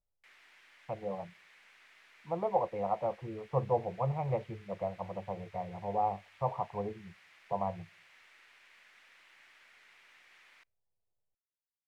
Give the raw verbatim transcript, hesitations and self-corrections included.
คันเดียวกันมันไม่ปกตินะครับแต่คือส่วนตัวผมค่อนข้างจะชินกับการขับมอเตอร์ไซค์ไกลๆนะเพราะว่าชอบขับทัวริงประมาณนี้